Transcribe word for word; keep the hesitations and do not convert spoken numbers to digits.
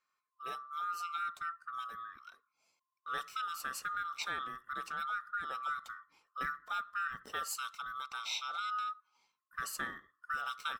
Wauza yote mara moja, lakini sasa ni mchana natarajia kula yote. Papi kiasi ya kilomita ishirini, sasa kuelekea